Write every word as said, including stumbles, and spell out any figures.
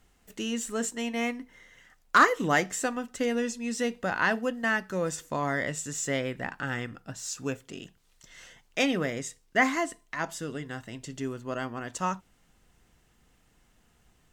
fifties listening in. I like some of Taylor's music, but I would not go as far as to say that I'm a Swiftie. Anyways, that has absolutely nothing to do with what I want to talk